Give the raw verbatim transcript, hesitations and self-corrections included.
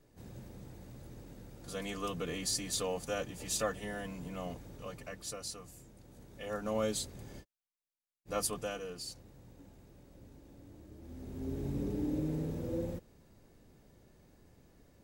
because I need a little bit of A C. So if that, if you start hearing, you know, like excessive air noise, that's what that is.